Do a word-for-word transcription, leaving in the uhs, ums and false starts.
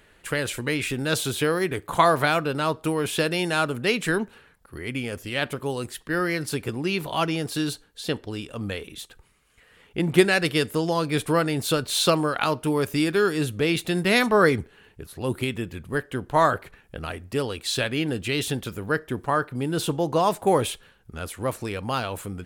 Transformation necessary to carve out an outdoor setting out of nature, creating a theatrical experience that can leave audiences simply amazed. In Connecticut, the longest-running such summer outdoor theater is based in Danbury. It's located at Richter Park, an idyllic setting adjacent to the Richter Park Municipal Golf Course, and that's roughly a mile from the